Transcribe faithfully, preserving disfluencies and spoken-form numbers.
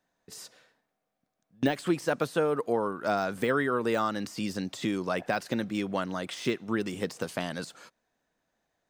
next week's episode or uh, very early on in season two, like that's going to be when like shit really hits the fan. Is